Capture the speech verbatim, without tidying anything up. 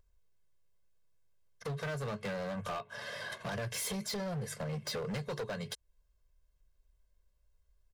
プラズマっていうのはなんか、あれは寄生虫なんですかね、一応。猫とかに